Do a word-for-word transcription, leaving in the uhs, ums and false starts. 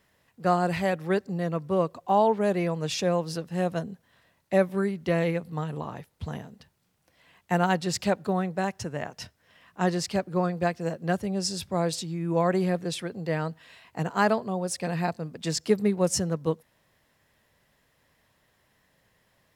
God had written in a book already on the shelves of heaven every day of my life planned. And I just kept going back to that. I just kept going back to that. Nothing is a surprise to you. You already have this written down. And I don't know what's going to happen, but just give me what's in the book.